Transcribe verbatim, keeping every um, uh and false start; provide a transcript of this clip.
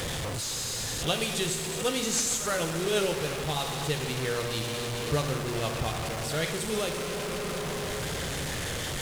Let me just let me just spread a little bit of positivity here on the Brotherly Love podcast, right? Because we like